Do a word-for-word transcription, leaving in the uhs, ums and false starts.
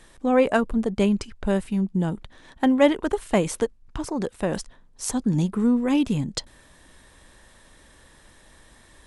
Laurie opened the dainty perfumed note and read it with a face that, puzzled at first, suddenly grew radiant.